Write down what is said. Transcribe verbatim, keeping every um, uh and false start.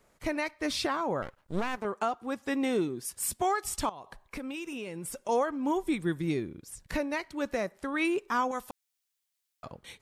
Connect the Shower, Lather Up with the News, Sports Talk, comedians, or movie reviews. Connect with that three-hour